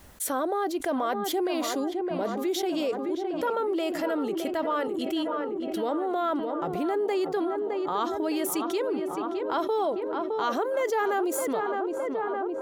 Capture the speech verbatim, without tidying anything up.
सामाजिकमाध्यमेषु मद्विषये उत्तमं लेखनं लिखितवान् इति त्वं माम् अभिनन्दयितुम् आह्वयसि किम्? अहो, अहं न जानामि स्म।